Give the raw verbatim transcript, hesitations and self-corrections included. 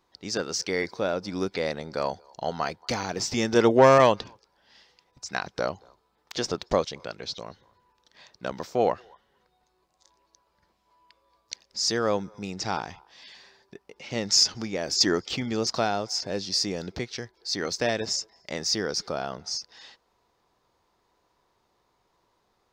These are the scary clouds you look at and go, oh my god, it's the end of the world. It's not though, just an approaching thunderstorm. Number four. Cirro means high. Hence, we got cirrocumulus clouds, as you see in the picture, cirrostratus, and cirrus clouds.